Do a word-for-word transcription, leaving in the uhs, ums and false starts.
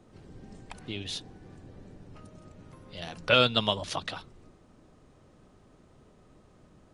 Views. Yeah, burn the motherfucker.